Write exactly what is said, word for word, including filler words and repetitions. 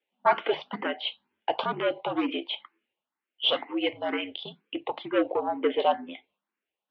Łatwo spytać, a trudno odpowiedzieć, rzekł jednoręki i pokiwał głową bezradnie.